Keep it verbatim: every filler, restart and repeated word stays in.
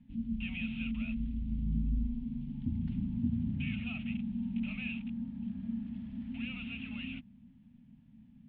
Give me a sit rep. Do you copy? Come in. We have a situation.